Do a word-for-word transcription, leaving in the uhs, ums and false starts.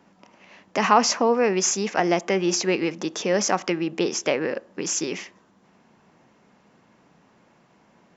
the household will receive a letter this week with details of the rebates they will receive